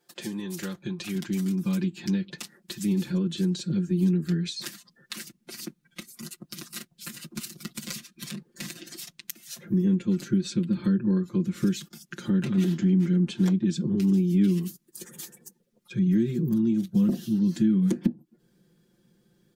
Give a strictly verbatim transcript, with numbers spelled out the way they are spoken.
Tune in, drop into your dreaming body, connect to the intelligence of the universe. From the Untold Truths of the Heart Oracle, the first card on the Dream Drum tonight is Only You. So you're the only one who will do